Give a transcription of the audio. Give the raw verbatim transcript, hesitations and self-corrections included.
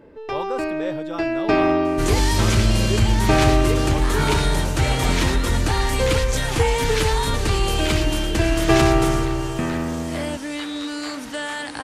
August બે હજાર નવમાં